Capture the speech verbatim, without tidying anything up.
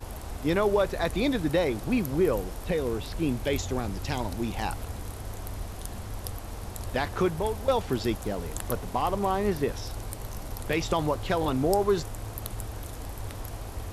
You know what? At the end of the day, we will tailor a scheme based around the talent we have. That could bode well for Zeke Elliott, but the bottom line is this. Based on what Kellen Moore was